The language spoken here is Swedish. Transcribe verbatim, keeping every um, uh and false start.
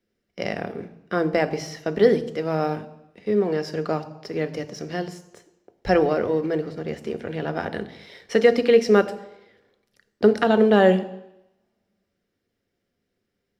eh, en bebisfabrik. Det var hur många surrogatgraviditeter som helst per år och människor som reste in från hela världen. Så att jag tycker liksom att de, alla de där